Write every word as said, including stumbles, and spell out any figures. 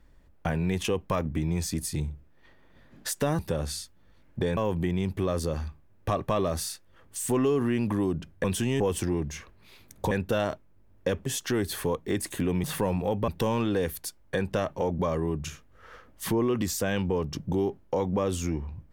and Nature Park Benin City. Starters, then of Benin Plaza, Pal- Palace, follow Ring Road, continue Port Road, enter Epi Straight for eight kilometers from Oba, turn left, enter Ogba Road, follow the signboard, go Ogba Zoo,